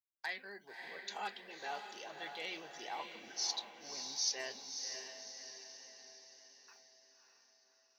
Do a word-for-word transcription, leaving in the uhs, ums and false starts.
I heard what you were talking about the other day with the alchemist, Wynne said.